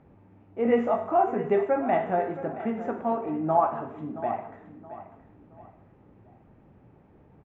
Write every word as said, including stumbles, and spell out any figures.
It is of course a different matter if the principal ignored her feedback.